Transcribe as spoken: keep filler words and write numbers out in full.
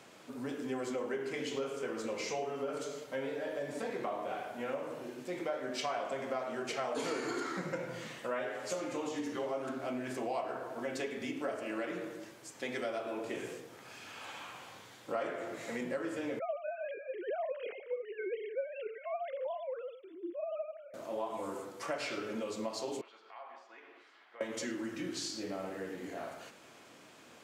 There was no rib cage lift, there was no shoulder lift. I mean, and think about that, you know? Think about your child, think about your childhood. All right? Somebody told you to go under, underneath the water. We're going to take a deep breath. Are you ready? Think about that little kid. Right? I mean, everything a lot more pressure in those muscles, which is obviously going to reduce the amount of air that you have.